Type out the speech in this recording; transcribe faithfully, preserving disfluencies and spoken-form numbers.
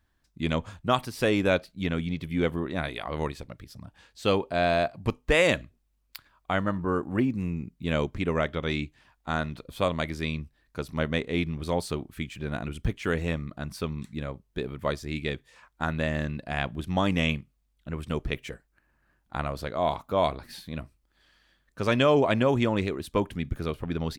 You know, not to say that, you know, you need to view every... Yeah, yeah, I've already said my piece on that. So, uh, but then I remember reading, you know, pedo rag dot I E and saw the magazine because my mate Aidan was also featured in it, and it was a picture of him and some, you know, bit of advice that he gave. And then uh, was my name, and there was no picture. And I was like, oh, God, like, you know... Because I know I know he only spoke to me because I was probably the most